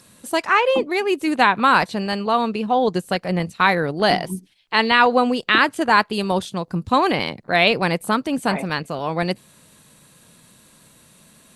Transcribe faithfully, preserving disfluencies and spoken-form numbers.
It's like, I didn't really do that much. And then lo and behold, it's like an entire list. Mm-hmm. And now when we add to that the emotional component, right? When it's something sentimental right. or when it's